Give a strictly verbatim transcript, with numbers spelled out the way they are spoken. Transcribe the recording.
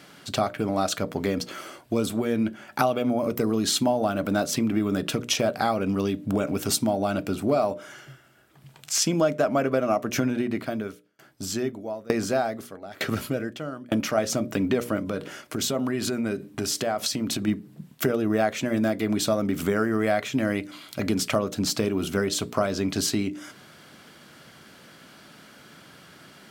to talk to in the last couple of games was when Alabama went with their really small lineup, and that seemed to be when they took Chet out and really went with a small lineup as well. It seemed like that might have been an opportunity to kind of zig while they zag, for lack of a better term, and try something different. But for some reason, the, the staff seemed to be fairly reactionary in that game. We saw them be very reactionary against Tarleton State. It was very surprising to see.